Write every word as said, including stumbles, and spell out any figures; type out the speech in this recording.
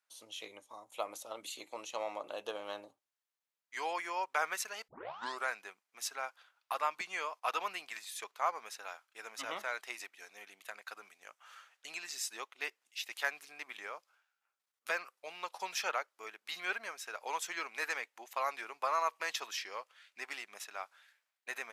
şeyini falan filan, mesela bir şey konuşamaman, edememeni. Yo yo ben mesela hep öğrendim. Mesela adam biniyor, adamın da İngilizcesi yok, tamam mı mesela? Ya da mesela Hı-hı. bir tane teyze biliyor, ne bileyim bir tane kadın biniyor. İngilizcesi de yok, Le, işte kendi dilini biliyor. Ben onunla konuşarak böyle bilmiyorum ya mesela, ona söylüyorum ne demek bu falan diyorum. Bana anlatmaya çalışıyor. Ne bileyim mesela ne demek